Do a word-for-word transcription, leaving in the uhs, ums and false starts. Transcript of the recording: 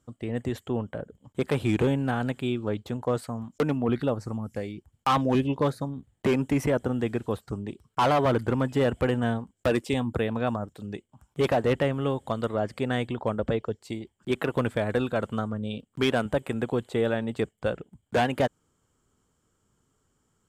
తేనె తీస్తూ ఉంటాడు. ఇక హీరోయిన్ నాన్నకి వైద్యం కోసం కొన్ని మూలికలు అవసరమవుతాయి. ఆ మూలికల కోసం తేనె తీసి అతని దగ్గరికి వస్తుంది. అలా వాళ్ళిద్దరి మధ్య ఏర్పడిన పరిచయం ప్రేమగా మారుతుంది. ఇక అదే టైంలో కొందరు రాజకీయ నాయకులు కొండపైకి వచ్చి ఇక్కడ కొన్ని ఫ్యాక్టరీలు కడుతున్నామని, మీరంతా కిందకు వచ్చేయాలని చెప్తారు. దానికి